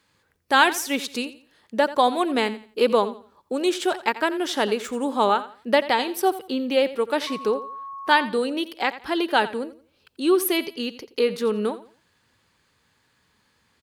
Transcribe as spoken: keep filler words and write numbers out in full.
তাঁর সৃষ্টি the common man এবং ঊনিশশো একান্ন সালে শুরু হওয়া দ্য টাইমস অফ ইন্ডিয়ায় প্রকাশিত তাঁর দৈনিক একফালি কার্টুন ইউ সেড ইট এর জন্য